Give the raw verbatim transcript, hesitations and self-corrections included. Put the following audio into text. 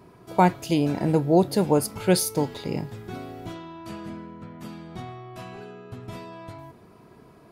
quite clean, and the water was crystal clear.